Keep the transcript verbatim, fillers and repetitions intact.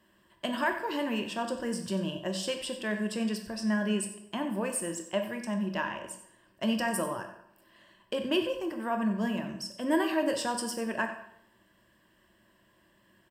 In Hardcore Henry, Sholto plays Jimmy, a shapeshifter who changes personalities and voices every time he dies. And he dies a lot. It made me think of Robin Williams, and then I heard that Sholto's favorite act...